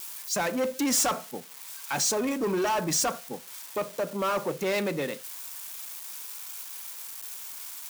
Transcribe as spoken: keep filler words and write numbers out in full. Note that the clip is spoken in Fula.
sa ƴetti sappo a sawi ɗum laabi sappo tottatma ko temedere